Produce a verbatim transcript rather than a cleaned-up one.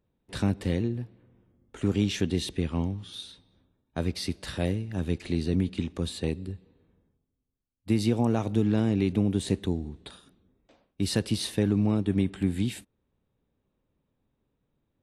Craint-elle, plus riche d'espérance, avec ses traits, avec les amis qu'il possède, désirant l'art de l'un et les dons de cet autre, et satisfait le moins de mes plus vifs